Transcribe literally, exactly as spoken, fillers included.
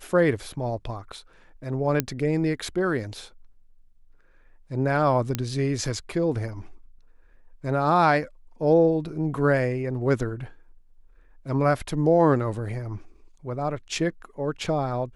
afraid of smallpox and wanted to gain the experience. And now the disease has killed him. And I, old and gray and withered, am left to mourn over him, without a chick or child